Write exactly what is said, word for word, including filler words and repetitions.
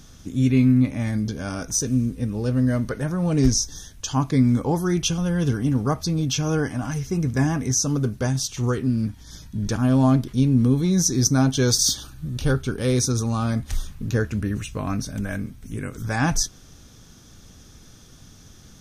eating and uh, sitting in the living room, but everyone is talking over each other, they're interrupting each other, and I think that is some of the best written dialogue in movies, is not just character A says a line, character B responds, and then, you know, that